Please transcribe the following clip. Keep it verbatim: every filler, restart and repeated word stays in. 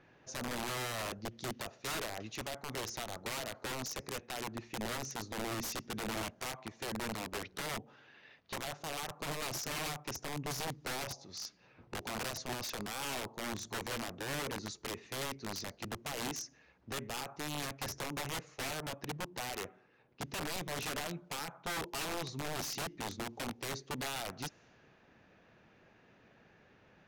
Essa manhã de quinta-feira, a gente vai conversar agora com o secretário de Finanças do município de Oiapoque, Fernando Alberton, que vai falar com relação à questão dos impostos. O Congresso Nacional, com os governadores, os prefeitos aqui do país, debatem a questão da reforma tributária, que também vai gerar impacto aos municípios no contexto da